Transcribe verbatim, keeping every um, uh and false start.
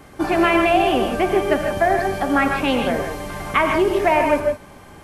To my maid, this is the first of my chambers. As you tread with